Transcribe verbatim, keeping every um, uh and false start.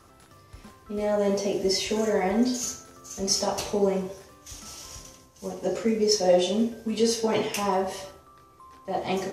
You now then take this shorter end and start pulling. Like the previous version, we just won't have that anchor